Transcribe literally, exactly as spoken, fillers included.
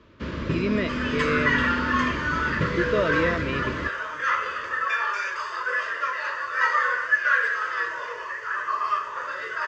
Y dime, eh, tú todavía me...